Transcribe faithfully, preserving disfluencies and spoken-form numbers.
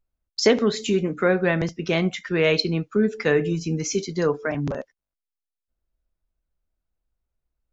Several student programmers began to create and improve code using the Citadel framework.